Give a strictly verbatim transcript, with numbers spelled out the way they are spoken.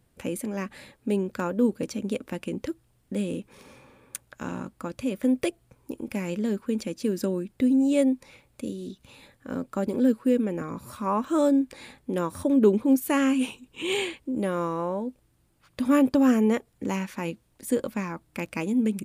thấy rằng là mình có đủ cái trải nghiệm và kiến thức để uh, có thể phân tích những cái lời khuyên trái chiều rồi. Tuy nhiên thì uh, có những lời khuyên mà nó khó hơn, nó không đúng không sai, nó hoàn toàn á, là phải dựa vào cái cá nhân mình